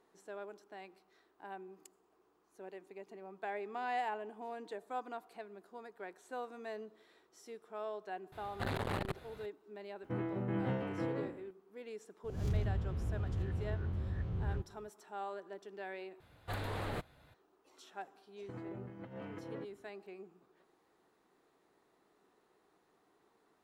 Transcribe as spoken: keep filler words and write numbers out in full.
So I want to thank, um, so I don't forget anyone, Barry Meyer, Alan Horn, Jeff Robinoff, Kevin McCormick, Greg Silverman, Sue Kroll, Dan Fellman, and all the many other people in the studio who really supported and made our job so much easier. Um, Thomas Tull at Legendary. Chuck, you can continue thanking